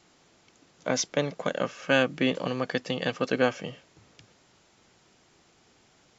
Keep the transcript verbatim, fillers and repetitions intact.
I spend quite a fair bit on marketing and photography